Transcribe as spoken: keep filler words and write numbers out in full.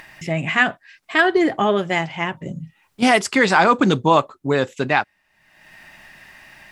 saying, how, how did all of that happen? Yeah, it's curious. I opened the book with the that.